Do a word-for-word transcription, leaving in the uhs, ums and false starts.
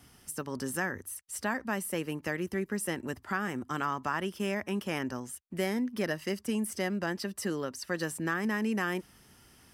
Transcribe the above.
desserts. Start by saving thirty-three percent with Prime on all body care and candles. Then get a fifteen stem bunch of tulips for just nine ninety-nine.